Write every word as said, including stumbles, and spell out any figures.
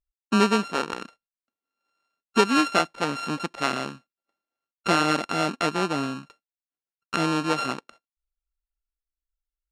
moving forward, give yourself permission to pray. God, I am overwhelmed. I need your help.